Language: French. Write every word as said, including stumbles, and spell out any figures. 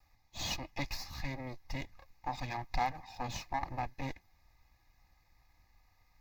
Son extrémité orientale rejoint la baie